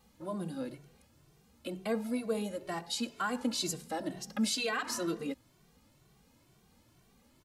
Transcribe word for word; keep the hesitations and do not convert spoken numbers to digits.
womanhood in every way that that she, I think she's a feminist. I mean, she absolutely is.